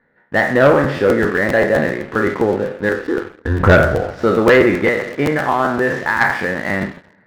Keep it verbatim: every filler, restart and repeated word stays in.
that know and show your brand identity. Pretty cool there too. Incredible. So the way to get in on this action and